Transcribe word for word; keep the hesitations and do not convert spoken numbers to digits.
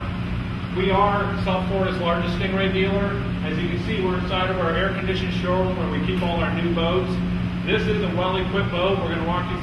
We are South Florida's largest Stingray dealer. As you can see, we're inside of our air-conditioned showroom where we keep all our new boats. This is a well-equipped boat. We're going to walk you